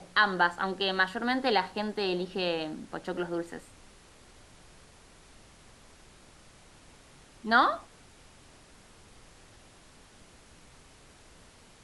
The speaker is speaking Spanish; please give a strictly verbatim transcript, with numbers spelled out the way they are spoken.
ambas, aunque mayormente la gente elige pochoclos dulces. ¿No?